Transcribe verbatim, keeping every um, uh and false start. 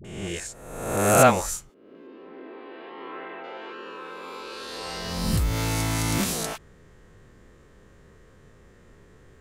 Y damos.